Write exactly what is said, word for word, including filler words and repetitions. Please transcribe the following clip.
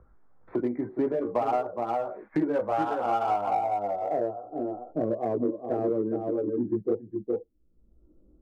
Você tem que se levar, se levar a uma escala, né?